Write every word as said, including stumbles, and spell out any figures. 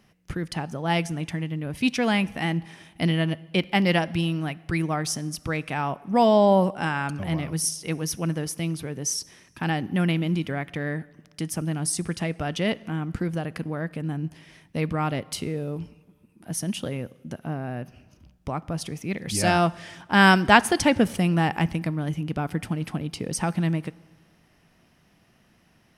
proved to have the legs, and they turned it into a feature length, and and it it ended up being like Brie Larson's breakout role. Um, oh, and wow. it was it was one of those things where this kind of no-name indie director did something on a super tight budget, um, proved that it could work, and then they brought it to essentially the uh, blockbuster theaters. Yeah. So um, that's the type of thing that I think I'm really thinking about for twenty twenty-two is how can I make a